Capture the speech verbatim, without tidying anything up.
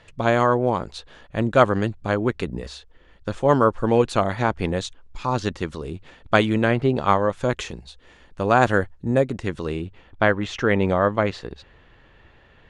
by our wants, and government by wickedness. The former promotes our happiness positively by uniting our affections, the latter negatively by restraining our vices.